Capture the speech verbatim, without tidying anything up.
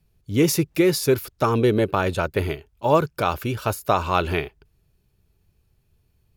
یہ سکے صرف تانبے میں پائے جاتے ہیں اور کافی خستہ حال ہیں۔